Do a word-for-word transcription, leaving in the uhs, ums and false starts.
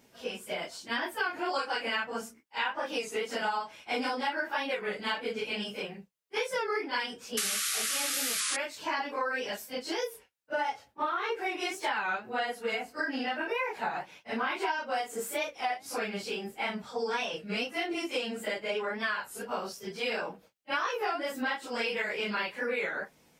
stitch. Now it's not going to look like an applique stitch at all, and you'll never find it written up into anything. This number nineteen is again in the stretch category of stitches, but my previous job was with Bernina of America, and my job was to sit at sewing machines and play, make them do things that they were not supposed to do. Now I found this much later in my career.